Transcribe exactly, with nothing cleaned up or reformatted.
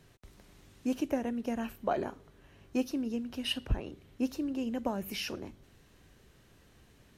یکی داره میگه رفت بالا، یکی میگه میکشه پایین، یکی میگه اینا بازیشونه.